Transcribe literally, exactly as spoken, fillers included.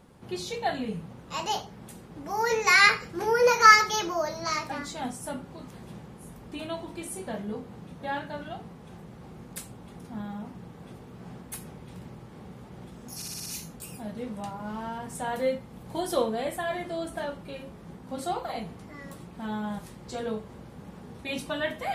किससे कर ली? अरे बोलना, मुंह लगा के बोलना था। अच्छा, सब कुछ तीनों को किससे कर लो? प्यार कर लो। हाँ, अरे वाह, सारे खुश हो गए, सारे दोस्त आपके खुश हो गए। हाँ, हाँ चलो पेज पलटते हैं।